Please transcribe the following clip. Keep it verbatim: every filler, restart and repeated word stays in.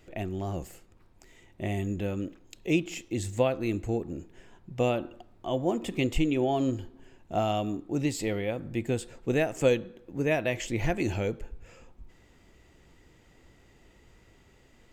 and love. And um, each is vitally important. But I want to continue on um, with this area because without fo- without actually having hope,